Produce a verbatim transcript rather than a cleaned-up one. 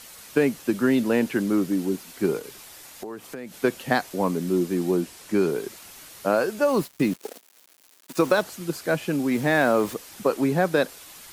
think the Green Lantern movie was good, or think the Catwoman movie was good. Uh, those people. So that's the discussion we have, but we have that